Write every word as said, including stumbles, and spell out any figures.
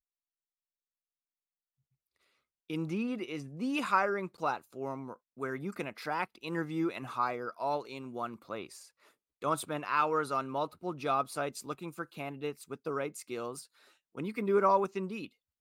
Indeed is the hiring platform where you can attract, interview, and hire all in one place. Don't spend hours on multiple job sites looking for candidates with the right skills when you can do it all with Indeed.